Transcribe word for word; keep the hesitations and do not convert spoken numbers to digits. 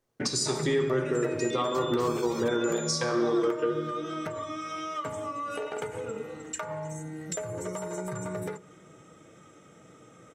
to Sophia Bricker, the daughter of notable Mayorite Samuel Bricker.